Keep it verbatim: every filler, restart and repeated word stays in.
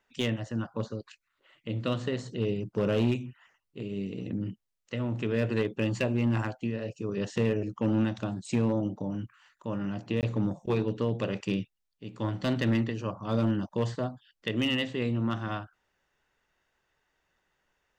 quieren hacer unas cosas otras. Entonces, eh, por ahí eh, tengo que ver de pensar bien las actividades que voy a hacer con una canción, con, con actividades como juego, todo para que eh, constantemente ellos hagan una cosa, terminen eso y ahí nomás